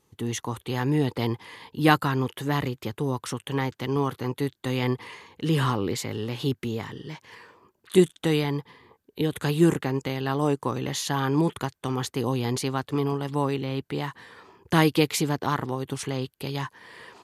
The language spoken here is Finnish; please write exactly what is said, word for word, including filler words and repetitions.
yksityiskohtia myöten jakanut värit ja tuoksut näiden nuorten tyttöjen lihalliselle hipiälle. Tyttöjen, jotka jyrkänteellä loikoillessaan mutkattomasti ojensivat minulle voileipiä tai keksivät arvoitusleikkejä,